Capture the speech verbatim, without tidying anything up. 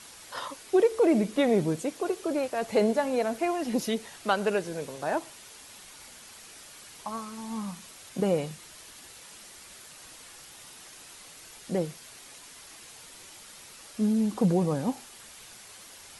꾸리꾸리 느낌이 뭐지? 꾸리꾸리가 된장이랑 새우젓이 만들어주는 건가요? 아, 네, 네. 음, 그 뭐예요?